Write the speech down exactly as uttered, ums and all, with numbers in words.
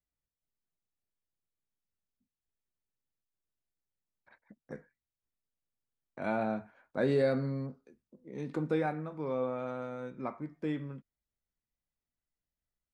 À, tại vì um, công ty anh nó vừa lập cái team